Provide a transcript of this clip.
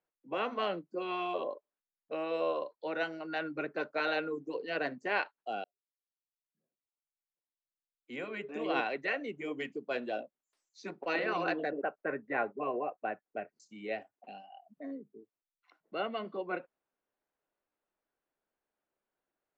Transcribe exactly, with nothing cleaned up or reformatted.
Memang ke ke orang nan berkekalan untuknya rancak. Iyo itu ah, jadi dia itu panjang supaya awak tetap terjaga awak bersih ya. Memang kau ber